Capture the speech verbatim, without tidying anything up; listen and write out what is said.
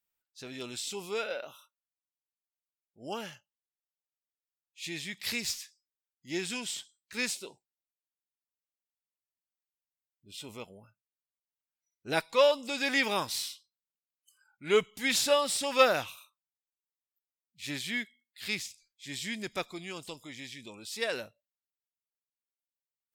Ça veut dire le Sauveur. Ouais. Jésus-Christ. Jésus Christo. Le Sauveur oint. La corne de délivrance. Le puissant Sauveur. Jésus-Christ. Jésus n'est pas connu en tant que Jésus dans le ciel.